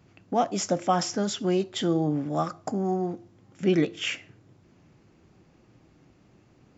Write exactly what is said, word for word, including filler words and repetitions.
what is the fastest way to Vaiaku Village